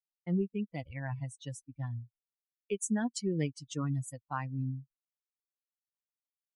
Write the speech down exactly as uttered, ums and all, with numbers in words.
and we think that era has just begun. It's not too late to join us at Firene.